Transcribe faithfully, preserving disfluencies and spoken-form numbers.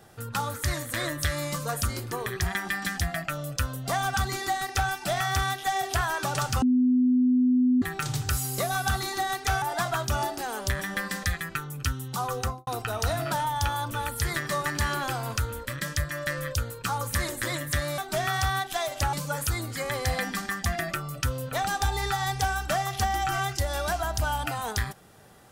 awusizinsiza sikhona ebalile ntombende dlala bafana ebalile dlala bafana awuka wemama sikhona awusizinsiza dlala sinjeni ebalile ntombende nje webafana